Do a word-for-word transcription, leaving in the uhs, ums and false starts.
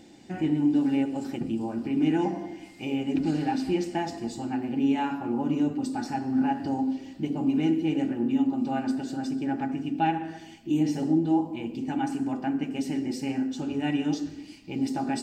Tiene un doble objetivo. El primero, eh, dentro de las fiestas, que son alegría, jolgorio, pues pasar un rato de convivencia y de reunión con todas las personas que quieran participar. Y el segundo, eh, quizá más importante, que es el de ser solidarios en esta ocasión.